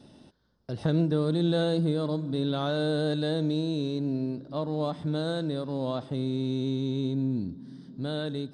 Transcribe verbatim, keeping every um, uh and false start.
الحمد لله رب العالمين الرحمن الرحيم مالك